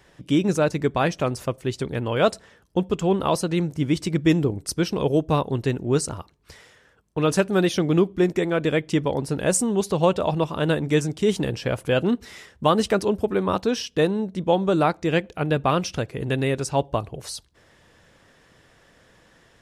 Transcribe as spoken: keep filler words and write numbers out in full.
gegenseitige Beistandsverpflichtung erneuert und betonen außerdem die wichtige Bindung zwischen Europa und den U S A. Und als hätten wir nicht schon genug Blindgänger direkt hier bei uns in Essen, musste heute auch noch einer in Gelsenkirchen entschärft werden. War nicht ganz unproblematisch, denn die Bombe lag direkt an der Bahnstrecke in der Nähe des Hauptbahnhofs.